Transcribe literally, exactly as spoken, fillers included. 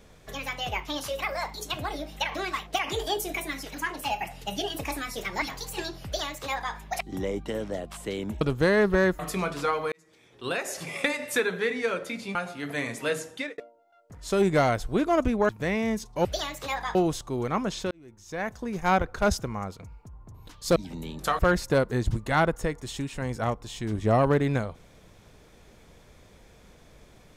Beginners out there that are paying shoes, and I love each and every one of you that are doing like, that are getting into customized shoes. I'm talking to say it first. That's getting into customized shoes. I love y'all. Keep sending me D Ms, you know, about what. Later that same. For the very, very. Too much as always. Let's get to the video teaching your Vans. Let's get it. So you guys, we're gonna be working Vans old school, and I'm gonna show you exactly how to customize them. So first step is we gotta take the shoestrings out the shoes. You already know.